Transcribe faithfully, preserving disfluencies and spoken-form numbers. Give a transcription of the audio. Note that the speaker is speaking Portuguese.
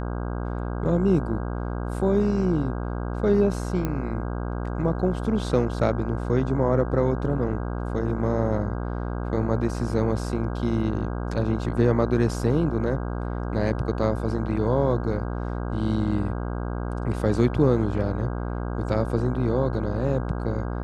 Meu amigo, foi foi assim, uma construção, sabe? Não foi de uma hora pra outra, não. Foi uma foi uma decisão assim que a gente veio amadurecendo, né? Na época eu tava fazendo yoga e, e faz oito anos já, né? Eu tava fazendo yoga na época.